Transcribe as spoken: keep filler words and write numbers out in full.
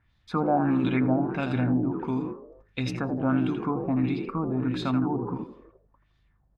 Sola non-reganta granduko estas granduko Henriko de Luksemburgo.